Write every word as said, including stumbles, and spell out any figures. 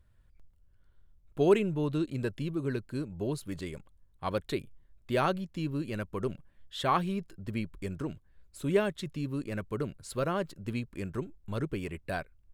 போரின் போது இந்தத் தீவுகளுக்கு போஸ் விஜயம், அவற்றை தியாகி தீவு எனப்படும் ஷாஹீத் த்வீப் என்றும், சுயாட்சி தீவு எனப்படும் ஸ்வராஜ் த்வீப் என்றும் மறுபெயரிட்டார்.